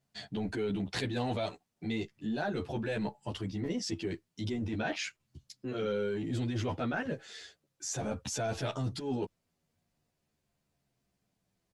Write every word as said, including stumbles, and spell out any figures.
Donc, euh, donc très bien, on va. Mais là, le problème entre guillemets, c'est que ils gagnent des matchs, mmh. euh, ils ont des joueurs pas mal, ça va, ça va faire un tour.